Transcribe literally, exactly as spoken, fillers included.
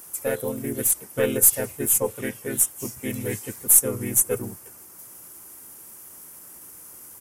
that only well-established operators would be invited to service the route.